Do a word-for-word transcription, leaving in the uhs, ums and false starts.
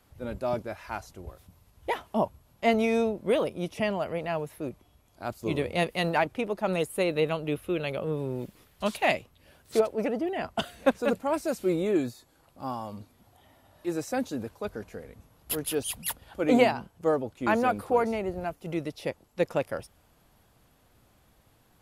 than a dog that has to work. Yeah. Oh, and you really, you channel it right now with food. Absolutely. You do. And, and I, people come, they say they don't do food, and I go, ooh, okay. See what we're going to do now. So the process we use um, is essentially the clicker training. We're just putting yeah. verbal cues I'm not in coordinated place. enough to do the, chick, the clickers.